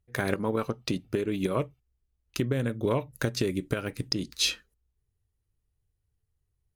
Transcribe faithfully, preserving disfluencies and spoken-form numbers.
kare ma weko tic bedo yot ki bene gwok ka ce gipeke ki tic.